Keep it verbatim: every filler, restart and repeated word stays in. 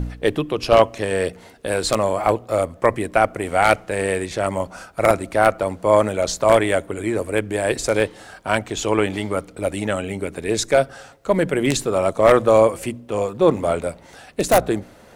E tutto ciò che eh, sono uh, proprietà private, diciamo, radicata un po' nella storia, quello lì dovrebbe essere anche solo in lingua ladina o in lingua tedesca, come previsto dall'accordo Fitto-Durnwalder. È stato